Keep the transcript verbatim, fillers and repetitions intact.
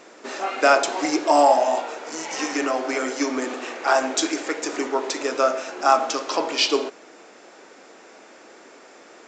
that we are, you know, we are human, and to effectively work together um, to accomplish the